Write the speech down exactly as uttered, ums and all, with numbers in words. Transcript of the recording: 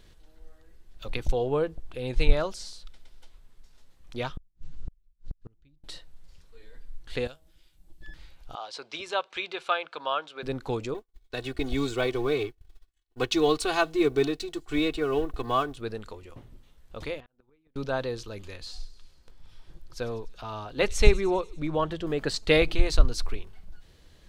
Okay, forward. Anything else? Yeah. Repeat. Clear. Clear. Uh, so these are predefined commands within Kojo that you can use right away, but you also have the ability to create your own commands within Kojo. Okay, and the way you do that is like this. So uh, let's say we, we wanted to make a staircase on the screen.